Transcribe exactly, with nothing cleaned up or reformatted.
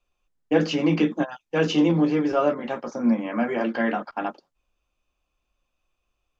यार चीनी कितना है यार, चीनी मुझे भी ज्यादा मीठा पसंद नहीं है, मैं भी हल्का ही खाना पसंद।